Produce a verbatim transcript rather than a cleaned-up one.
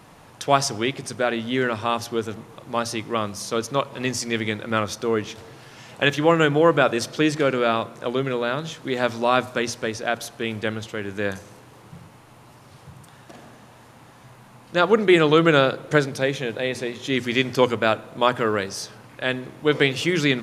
twice a week. It's about a year and a half's worth of MySeq runs, so it's not an insignificant amount of storage. And if you want to know more about this, please go to our Illumina Lounge. We have live base-based apps being demonstrated there. Now, it wouldn't be an Illumina presentation at A S H G if we didn't talk about microarrays. And we've been hugely involved